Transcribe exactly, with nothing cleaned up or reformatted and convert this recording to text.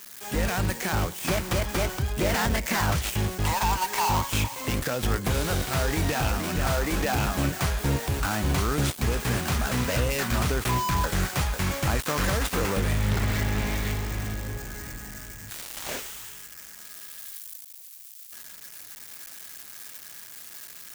Get on the couch. Get, get, get, get on the couch. Get on the couch. Because we're gonna party down, party down. I'm Bruce Lipton. I'm a bad motherfucker. I sell cars for a living.